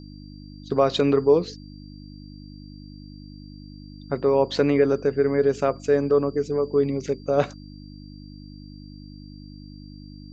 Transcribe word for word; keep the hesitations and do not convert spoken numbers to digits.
सुभाष चंद्र बोस। हटो, ऑप्शन ही गलत है फिर मेरे हिसाब से, इन दोनों के सिवा कोई नहीं हो सकता।